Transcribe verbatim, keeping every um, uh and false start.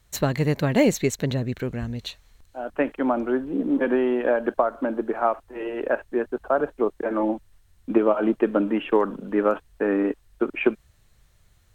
ਸਵਾਗਤ ਹੈ ਤੁਹਾਡਾ S P S Punjabi programme ਵਿੱਚ। Thank you Manpreet ji. ਮੇਰੇ ਡਿਪਾਰਟਮੈਂਟ ਦੇ ਬਿਹਾਫ ਤੇ ਐਸ ਪੀ ਐਸ ਦੇ ਸਾਰੇ ਸਰੋਤਿਆਂ ਨੂੰ ਦੀਵਾਲੀ ਤੇ ਬੰਦੀ ਛੋੜ ਦਿਵਸ ਤੇ ਸ਼ੁਭ